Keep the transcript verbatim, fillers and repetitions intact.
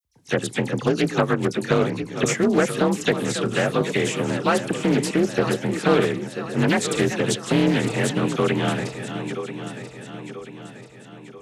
that has been completely covered with the coating. The true wet film thickness of that location lies between the tooth that has been coated and the next tooth that is clean and has no coating on it.